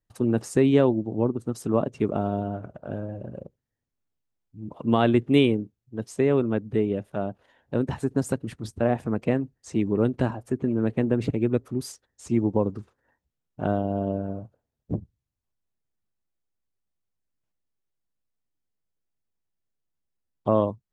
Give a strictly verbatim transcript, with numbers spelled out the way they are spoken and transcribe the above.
النفسية، وبرضه في نفس الوقت يبقى آه، مع الاتنين، النفسية والمادية. فلو انت حسيت نفسك مش مستريح في مكان سيبه، لو انت حسيت ان المكان ده مش هيجيب لك فلوس سيبه برضه. آه. اه.